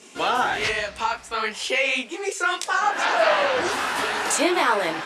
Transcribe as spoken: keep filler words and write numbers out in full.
Why? Yeah, popcorn shade. Give me some popcorn. Tim Allen,